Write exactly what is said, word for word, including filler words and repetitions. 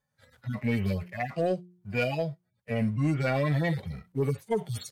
companies like Apple, Dell, and Booz Allen Hamilton, with a focus